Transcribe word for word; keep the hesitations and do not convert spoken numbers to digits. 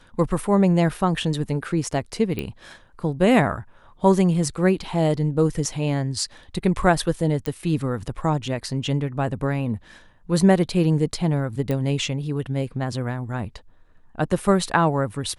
were performing their functions with increased activity. Colbert, holding his great head in both his hands to compress within it the fever of the projects engendered by the brain, was meditating the tenor of the donation he would make Mazarin write. At the first hour of response,